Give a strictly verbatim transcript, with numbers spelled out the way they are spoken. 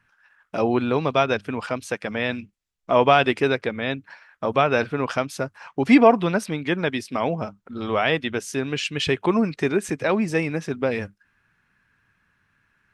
او اللي هم بعد ألفين وخمسة كمان، او بعد كده كمان، او بعد ألفين وخمسة. وفي برضه ناس من جيلنا بيسمعوها عادي، بس مش مش هيكونوا انترست قوي زي الناس الباقيه.